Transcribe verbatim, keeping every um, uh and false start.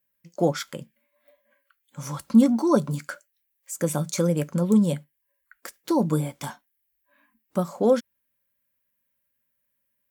кошкой. «Вот негодник», — сказал человек на Луне. «Кто бы это?» Похоже,